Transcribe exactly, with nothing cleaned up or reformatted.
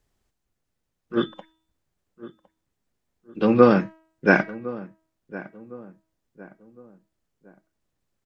Ừ, ừ, đúng rồi. Dạ đúng rồi. Dạ đúng rồi. Dạ đúng rồi. Dạ.